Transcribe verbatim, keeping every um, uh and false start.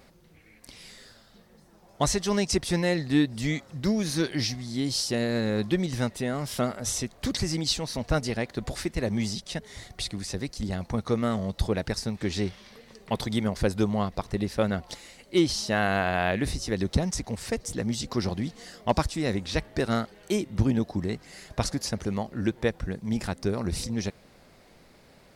En cette journée exceptionnelle de, du douze juillet euh, deux mille vingt et un, enfin, c'est, toutes les émissions sont indirectes pour fêter la musique, puisque vous savez qu'il y a un point commun entre la personne que j'ai, entre guillemets, en face de moi par téléphone, et euh, le Festival de Cannes, c'est qu'on fête la musique aujourd'hui, en particulier avec Jacques Perrin et Bruno Coulet, parce que tout simplement, Le Peuple migrateur, le film de Jacques